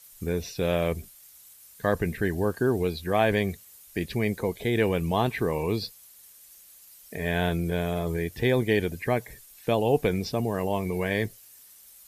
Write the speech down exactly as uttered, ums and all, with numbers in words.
This uh, carpentry worker was driving between Cokato and Montrose, and uh, the tailgate of the truck fell open somewhere along the way,